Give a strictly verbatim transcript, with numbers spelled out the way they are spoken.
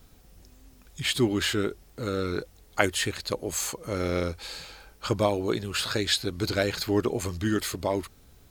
historische uh, uitzichten of uh, gebouwen in Oegstgeest bedreigd worden of een buurt verbouwd